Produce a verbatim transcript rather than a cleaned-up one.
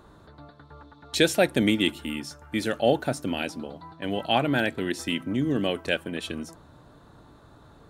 Just like the media keys, these are all customizable and will automatically receive new remote definitions